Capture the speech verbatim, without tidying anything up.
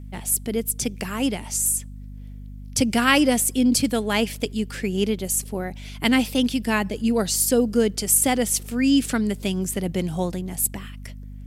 us, but it's to guide us, to guide us into the life that you created us for. And I thank you, God, that you are so good to set us free from the things that have been holding us back.